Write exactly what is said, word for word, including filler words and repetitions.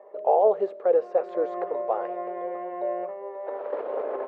all his predecessors combined.